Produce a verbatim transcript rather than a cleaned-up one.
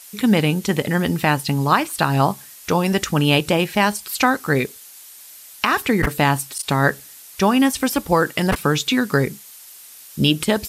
committing to the intermittent fasting lifestyle, join the twenty-eight day Fast Start group. After your fast start, join us for support in the first year group. Need tips